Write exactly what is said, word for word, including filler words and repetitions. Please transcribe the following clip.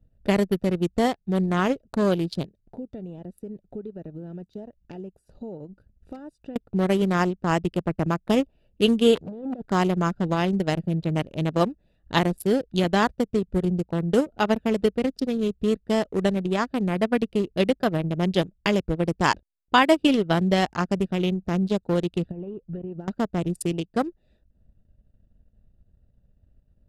கருத்து தெரிவித்த முன்னாள் கோலிஷன் கூட்டணி அரசின் குடிவரவு அமைச்சர் அலெக்ஸ் ஹோக், ஃபாஸ்ட் ட்ராக் முறையினால் பாதிக்கப்பட்ட மக்கள் இங்கே நீண்ட காலமாக வாழ்ந்து வருகின்றனர் எனவும் அரசு யதார்த்தத்தை புரிந்து கொண்டு அவர்களது பிரச்சினையை தீர்க்க உடனடியாக நடவடிக்கை எடுக்க வேண்டும் என்றும் அழைப்பு விடுத்தார். படகில் வந்த அகதிகளின் தஞ்ச கோரிக்கைகளை விரிவாக பரிசீலிக்கும்